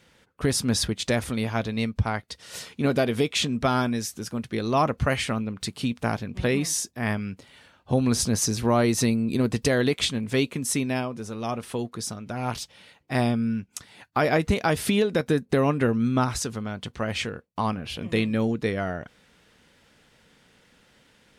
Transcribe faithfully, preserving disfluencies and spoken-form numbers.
Christmas, which definitely had an impact. You know, that eviction ban is, there's going to be a lot of pressure on them to keep that in place. Mm-hmm. Um, homelessness is rising. You know, the dereliction and vacancy now, there's a lot of focus on that. Um, I, I think, I feel that the, they're under a massive amount of pressure on it, and mm-hmm. they know they are.